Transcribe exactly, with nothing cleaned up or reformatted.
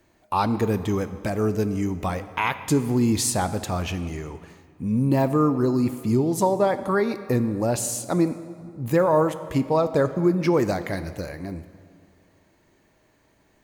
I'm going to do it better than you by actively sabotaging you never really feels all that great unless, I mean, there are people out there who enjoy that kind of thing. And